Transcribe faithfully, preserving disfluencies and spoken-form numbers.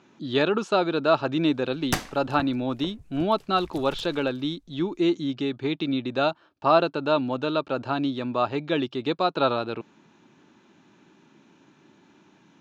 ಎರಡು ಸಾವಿರದ ಹದಿನೈದರಲ್ಲಿ ಪ್ರಧಾನಿ ಮೋದಿ ಮೂವತ್ನಾಲ್ಕು ವರ್ಷಗಳಲ್ಲಿ ಯುಎಇಗೆ ಭೇಟಿ ನೀಡಿದ ಭಾರತದ ಮೊದಲ ಪ್ರಧಾನಿ ಎಂಬ ಹೆಗ್ಗಳಿಕೆಗೆ ಪಾತ್ರರಾದರು.